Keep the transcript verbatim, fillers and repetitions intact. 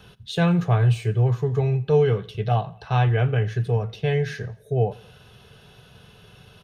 相传许多书中都有提到，他原本是座天使或